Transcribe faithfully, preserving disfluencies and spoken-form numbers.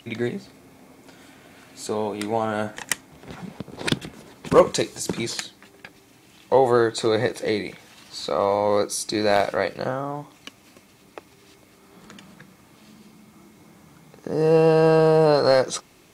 degrees. So you want to rotate this piece over till it hits eighty. So let's do that right now. Yeah, that's